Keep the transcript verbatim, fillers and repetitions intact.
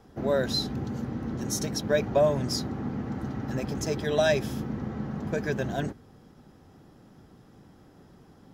worse than sticks break bones, and they can take your life quicker than un